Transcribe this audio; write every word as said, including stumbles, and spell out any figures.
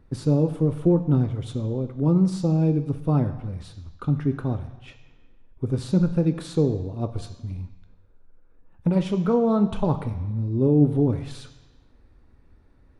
myself for a fortnight or so at one side of the fireplace of a country cottage, with a sympathetic soul opposite me, and I shall go on talking in a low voice.